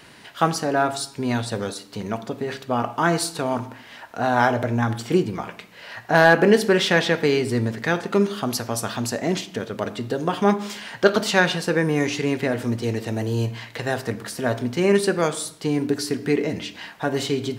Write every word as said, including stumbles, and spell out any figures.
خمسة آلاف وستمائة وسبعة وستين نقطة في اختبار آي ستورم آه على برنامج ثري دي مارك. آه بالنسبة للشاشة فهي زي ما ذكرت لكم خمسة فاصلة خمسة إنش، تعتبر جدا ضخمة. دقة الشاشة سبعمائة وعشرين في ألف ومئتين وثمانين، كثافة البكسلات مئتين وسبعة وستين بكسل بير إنش، هذا شيء جدا